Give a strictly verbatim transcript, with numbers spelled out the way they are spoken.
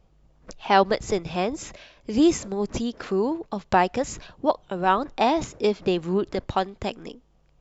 Helmets in hands, this motley crew of bikers walked around as if they ruled the polytechnic